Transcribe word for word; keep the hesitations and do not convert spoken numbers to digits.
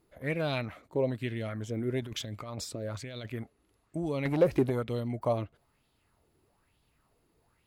erään kolmikirjaimisen yrityksen kanssa ja sielläkin ainakin lehtitietojen mukaan